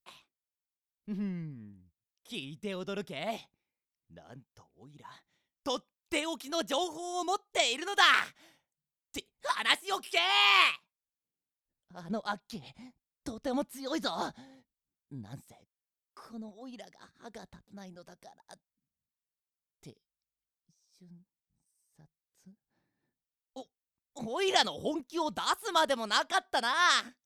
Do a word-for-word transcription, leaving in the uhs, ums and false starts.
ふん、聞いて驚け。なんとオイラとっておきの情報を持っているのだって話を聞け。あのアッキーとても強いぞ。なんせこのオイラが歯が立たないのだからって瞬殺。おオイラの本気を出すまでもなかったな。